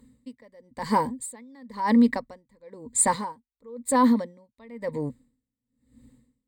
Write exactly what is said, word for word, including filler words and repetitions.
ದಂತಹ ಸಣ್ಣ ಧಾರ್ಮಿಕ ಪಂಥಗಳು ಸಹ ಪ್ರೋತ್ಸಾಹವನ್ನು ಪಡೆದವು.